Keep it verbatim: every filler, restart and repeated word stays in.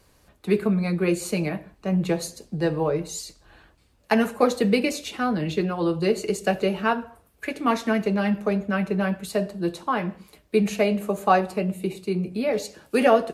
to becoming a great singer than just the voice. And of course, the biggest challenge in all of this is that they have pretty much ninety-nine point nine nine percent of the time been trained for five, ten, fifteen years without